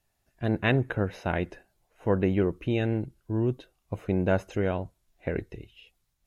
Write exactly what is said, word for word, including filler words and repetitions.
An anchor site for the European Route of Industrial Heritage.